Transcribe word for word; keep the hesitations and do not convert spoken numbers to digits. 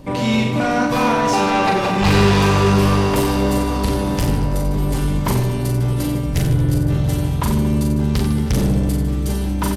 Keep my eyes on